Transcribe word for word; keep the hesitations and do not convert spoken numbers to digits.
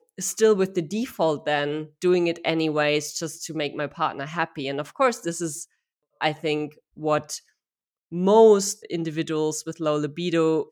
still with the default then doing it anyways just to make my partner happy. And of course, this is, I think, what most individuals with low libido